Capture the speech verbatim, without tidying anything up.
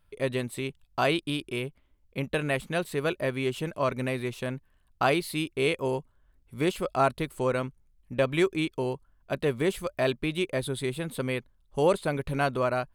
agency I E A, international civil aviation organisation ਆਈ ਸੀ ਏ ਓ, ਵਿਸ਼ਵ ਆਰਥਿਕ form W ਈ ਓ ਅਤੇ ਵਿਸ਼ਵ ਐੱਲ ਪੀ ਜੀ ਐਸੋਸੀਏਸ਼ਨ ਸਮੇਤ ਹੋਰ ਸੰਗਠਨਾਂ ਦੁਆਰਾ